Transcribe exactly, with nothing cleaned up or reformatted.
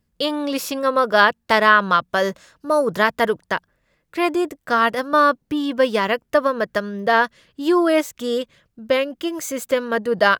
ꯏꯪ ꯂꯤꯁꯤꯡ ꯑꯃꯒ ꯇꯔꯥꯃꯥꯄꯜ ꯃꯧꯗ꯭ꯔꯥꯇꯔꯨꯛꯇ ꯀ꯭ꯔꯦꯗꯤꯠ ꯀꯥꯔꯗ ꯑꯃ ꯄꯤꯕ ꯌꯥꯔꯛꯇꯕ ꯃꯇꯝꯗ ꯌꯨ. ꯑꯦꯁ. ꯀꯤ ꯕꯦꯡꯀꯤꯡ ꯁꯤꯁꯇꯦꯝ ꯑꯗꯨꯗ